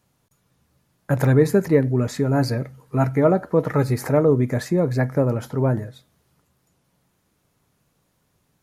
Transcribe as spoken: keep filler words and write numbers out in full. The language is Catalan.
A través de triangulació làser, l'arqueòleg pot registrar la ubicació exacta de les troballes.